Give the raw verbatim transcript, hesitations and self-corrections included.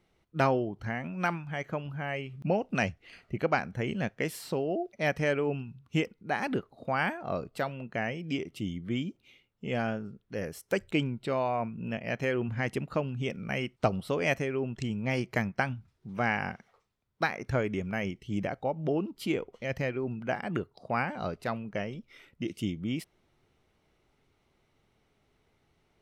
đầu tháng năm hai không hai mốt này thì các bạn thấy là cái số Ethereum hiện đã được khóa ở trong cái địa chỉ ví để staking cho Ethereum hai chấm không. Hiện nay tổng số Ethereum thì ngày càng tăng, và tại thời điểm này thì đã có bốn triệu Ethereum đã được khóa ở trong cái địa chỉ ví